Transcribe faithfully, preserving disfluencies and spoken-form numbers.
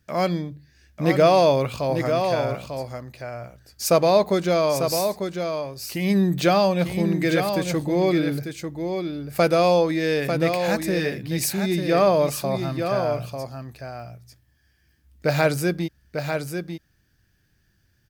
آن نگار خواهم نگار کرد. خواهم کرد صبا کجاست صبا کجاست که این جان خون گرفته چو گل چو گل فدای نکهت گیسوی یار خواهم یار کرد خواهم کرد به هرزه بی به هرزه بی